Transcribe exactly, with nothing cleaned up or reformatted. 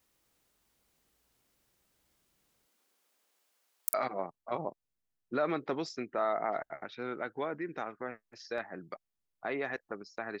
اه اه. لا، ما انت بص، انت ع- عشان الاجواء دي انت هتروح الساحل بقى. اي حته بالساحل